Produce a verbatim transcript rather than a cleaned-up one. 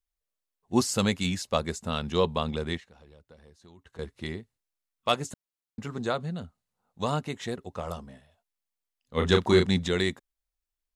उस समय की ईस्ट पाकिस्तान, जो अब बांग्लादेश कहा जाता है, से उठ करके पाकिस्तान सेंट्रल पंजाब है ना, वहां के एक शहर उकाड़ा में आया। और जब कोई अपनी जड़ें